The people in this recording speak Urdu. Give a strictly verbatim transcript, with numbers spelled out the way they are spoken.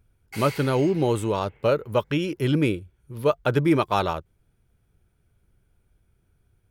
متنوع موضوعات پر وقیع علمی و ادبی مقالات